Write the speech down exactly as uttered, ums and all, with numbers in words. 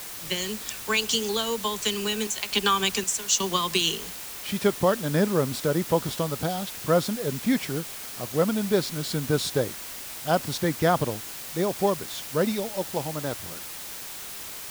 been ranking low both in women's economic and social well-being. She took part in an interim study focused on the past, present, and future of women in business in this state. At the state capitol, Dale Forbes, Radio Oklahoma Network.